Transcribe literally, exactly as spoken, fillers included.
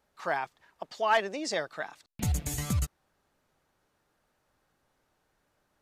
craft apply to these aircraft?